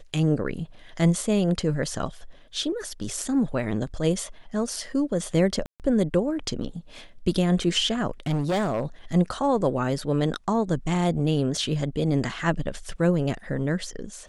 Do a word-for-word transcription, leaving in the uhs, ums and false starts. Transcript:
angry, and saying to herself, "She must be somewhere in the place, else who was there to open the door to me?" began to shout and yell and call the wise woman all the bad names she had been in the habit of throwing at her nurses.